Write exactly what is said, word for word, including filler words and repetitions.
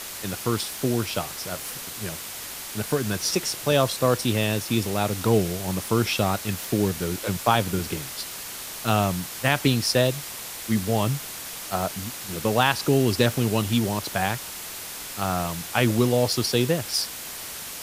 in the first four shots. You know, in the first, in the six playoff starts he has, he has allowed a goal on the first shot in four of those, in five of those games. Um, that being said, we won. Uh, you know, the last goal is definitely one he wants back. Um, I will also say this.